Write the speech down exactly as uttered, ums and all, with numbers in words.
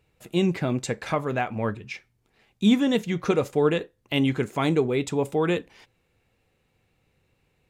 income to cover that mortgage. Even if you could afford it and you could find a way to afford it,